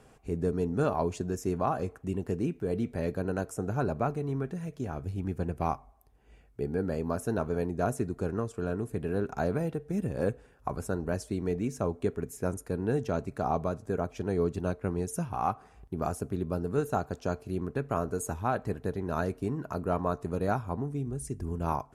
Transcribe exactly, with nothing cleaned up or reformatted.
හෙද මෙන්ම ඖෂධ සේවා එක් දිනකදී වැඩි පැය ගණනක් සඳහා ලබා ගැනීමට හැකියාව හිමි වනවා. මෙම මැයි මාස නවවැනිදා සිදු කරන ඔස්ට්‍රේලියානු ෆෙඩරල් අයවැයට පෙර අවසන් රැස්වීමේදී සෞඛ්‍ය ප්‍රතිසංස්කරණ ජාතික ආබාධිත රක්ෂණ යෝජනා ක්‍රමය සහ නිවාස පිළිබඳව සාකච්ඡා කිරීමට ප්‍රාන්ත සහ ටෙරිටරි නායකින් අග්‍රාමාත්‍යවරයා හමුවීම සිදු වුණා.